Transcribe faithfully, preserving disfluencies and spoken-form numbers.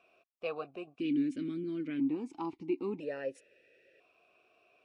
There were big gainers among all-rounders after the O D Is.